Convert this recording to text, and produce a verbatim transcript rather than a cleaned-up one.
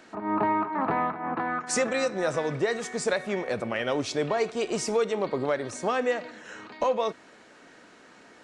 Всем привет, меня зовут Дядюшка Серафим, это мои научные байки, и сегодня мы поговорим с вами об...